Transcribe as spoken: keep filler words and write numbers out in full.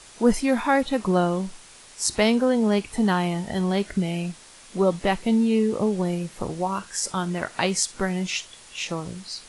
With your heart aglow, spangling Lake Tenaya and Lake May will beckon you away for walks on their ice-burnished shores.